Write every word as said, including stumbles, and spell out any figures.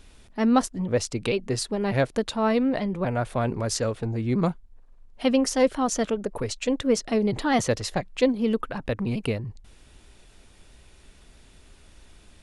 I must investigate this when I have the time and when I find myself in the humour. Having so far settled the question to his own entire satisfaction, he looked up at me again.